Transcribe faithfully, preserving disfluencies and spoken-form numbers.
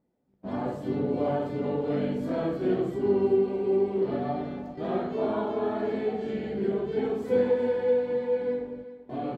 A suas doenças Deus cura, na qual vai redimir o teu ser.